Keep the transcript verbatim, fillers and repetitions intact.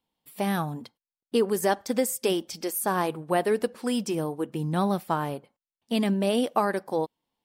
found. It was up to the state to decide whether the plea deal would be nullified. In a May article,